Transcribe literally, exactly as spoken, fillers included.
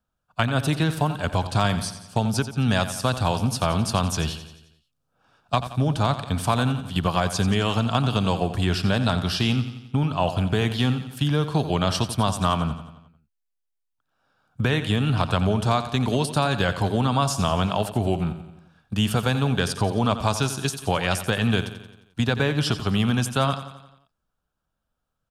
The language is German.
Ein Artikel von Epoch Times vom siebten März zweitausendzweiundzwanzig. Ab Montag entfallen, wie bereits in mehreren anderen europäischen Ländern geschehen, nun auch in Belgien viele Corona-Schutzmaßnahmen. Belgien hat am Montag den Großteil der Corona-Maßnahmen aufgehoben. Die Verwendung des Corona-Passes ist vorerst beendet, wie der belgische Premierminister